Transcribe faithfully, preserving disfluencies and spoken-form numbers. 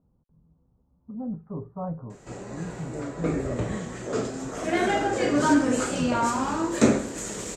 menstrual cycle. 그램을 끝에 무단 돌릴게요.